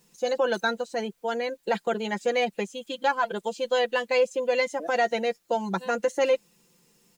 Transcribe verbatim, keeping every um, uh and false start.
Por lo tanto, se disponen las coordinaciones específicas a propósito del Plan Calles Sin Violencia para tener con bastante selectividad